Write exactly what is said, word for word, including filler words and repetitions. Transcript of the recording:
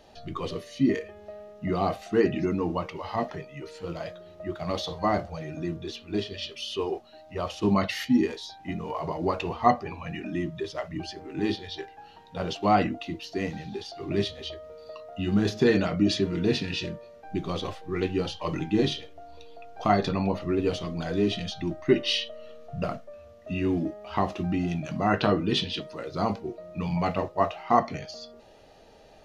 because of fear. You are afraid. You don't know what will happen. You feel like you cannot survive when you leave this relationship. So you have so much fears, you know, about what will happen when you leave this abusive relationship. That is why you keep staying in this relationship. You may stay in an abusive relationship because of religious obligation. Quite a number of religious organizations do preach that you have to be in a marital relationship, for example, no matter what happens.